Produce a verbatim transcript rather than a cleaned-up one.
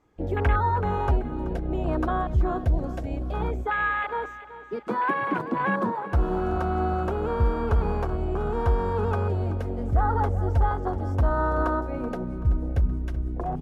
You know me, me and my troubles sit inside us. You don't know me. There's always two sides of the story.